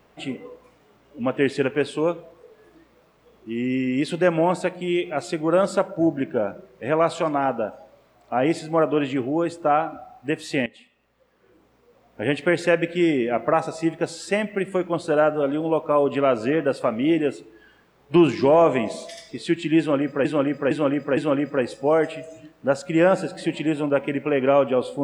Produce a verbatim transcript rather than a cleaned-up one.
uma terceira pessoa, e isso demonstra que a segurança pública relacionada a esses moradores de rua está deficiente. A gente percebe que a praça cívica sempre foi considerada ali um local de lazer das famílias, dos jovens que se utilizam ali para ali para ali para ali para esporte, das crianças que se utilizam daquele playground aos fundos